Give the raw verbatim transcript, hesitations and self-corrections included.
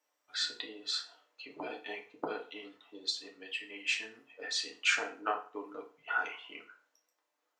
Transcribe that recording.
Mercedes keep anchored in his imagination as he tried not to look behind him.